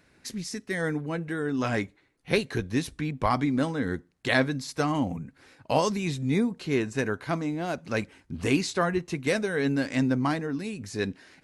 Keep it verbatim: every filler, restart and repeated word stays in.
makes me sit there and wonder, like, hey, could this be Bobby Miller, Gavin Stone? All these new kids that are coming up, like, they started together in the in the minor leagues, and